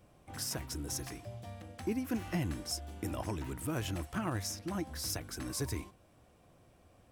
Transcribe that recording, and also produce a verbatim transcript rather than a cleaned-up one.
Sex and the City. It even ends in the Hollywood version of Paris like Sex and the City.